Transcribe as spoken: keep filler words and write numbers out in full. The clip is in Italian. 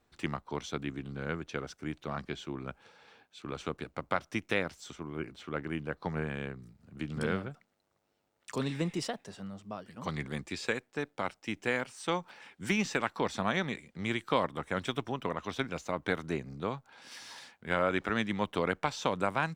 L'ultima corsa di Villeneuve, c'era scritto anche sul, sulla sua partì terzo sul, sulla griglia come Villeneuve. Con il ventisette, se non sbaglio. Con il ventisette, partì terzo, vinse la corsa, ma io mi, mi ricordo che a un certo punto quella corsa lì la stava perdendo, aveva dei problemi di motore, passò davanti